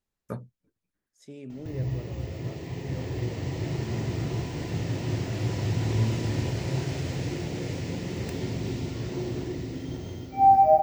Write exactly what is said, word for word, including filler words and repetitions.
¿no? Sí, muy de acuerdo, la verdad. Creo que